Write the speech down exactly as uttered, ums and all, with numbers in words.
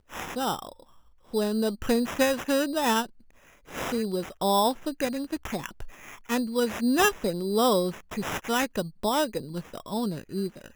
So, when the princess heard that, she was all for getting the cap, and was nothing loath to strike a bargain with the owner either.